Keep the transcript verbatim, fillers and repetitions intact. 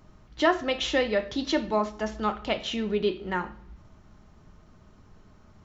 Just make sure your teacher boss does not catch you with it now.